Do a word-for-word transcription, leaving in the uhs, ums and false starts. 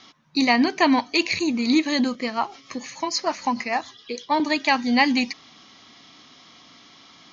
Il a notamment écrit des livrets d'opéra pour François Francoeur et André Cardinal d'Etourds.